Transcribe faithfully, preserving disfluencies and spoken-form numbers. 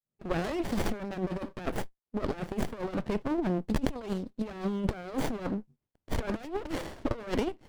way, just to remember that that's what life is for a lot of people, and particularly young girls who are struggling already.